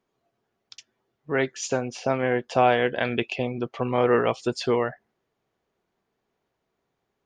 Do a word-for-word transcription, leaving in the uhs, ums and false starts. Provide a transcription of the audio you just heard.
Briggs then semi-retired and became the promoter of the tour.